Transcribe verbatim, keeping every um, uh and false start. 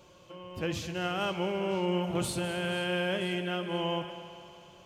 تشنم حسینم و